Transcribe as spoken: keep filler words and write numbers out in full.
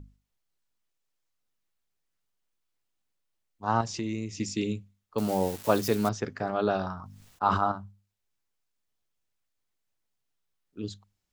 Ah, sí, sí, sí. Como cuál es el más cercano a la... Ajá, los...